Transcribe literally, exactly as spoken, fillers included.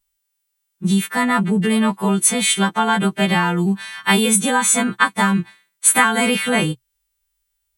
Dívka na bublinokolce šlapala do pedálů a jezdila sem a tam, stále rychleji.